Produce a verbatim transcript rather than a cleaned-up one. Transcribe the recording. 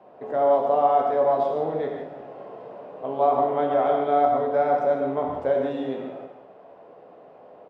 وطاعة رسولك. اللهم اجعلنا هداة مهتدين